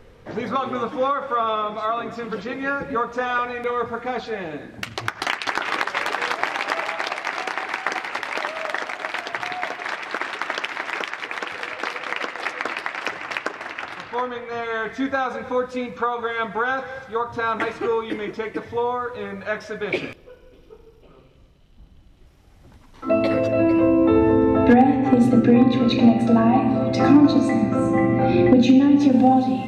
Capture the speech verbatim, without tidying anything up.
Please welcome to the floor from Arlington, Virginia, Yorktown Indoor Percussion. Performing their two thousand fourteen program, Breath, Yorktown High School, you may take the floor in exhibition. Breath is the bridge which connects life to consciousness, which unites your body